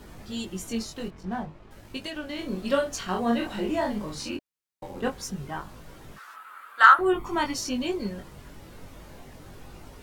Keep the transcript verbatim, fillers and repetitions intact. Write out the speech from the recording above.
있을 수도 있지만 이때로는 이런 자원을 관리하는 것이 어렵습니다. 라울 쿠마르 씨는